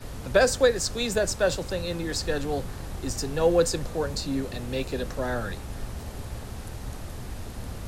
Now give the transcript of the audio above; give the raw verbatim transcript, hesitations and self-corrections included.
The best way to squeeze that special thing into your schedule is to know what's important to you and make it a priority.